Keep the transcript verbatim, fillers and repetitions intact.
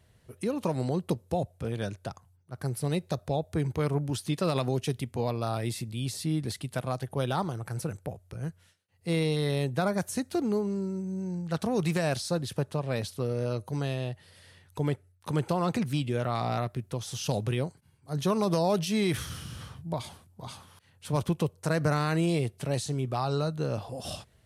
Io lo trovo molto pop in realtà, la canzonetta pop un po' irrobustita dalla voce tipo alla A C D C, le schitarrate qua e là, ma è una canzone pop, eh? E da ragazzetto non la trovo diversa rispetto al resto, eh, come, come, come tono. Anche il video era, era piuttosto sobrio. Al giorno d'oggi bah, bah, soprattutto tre brani e tre semi ballad, oh,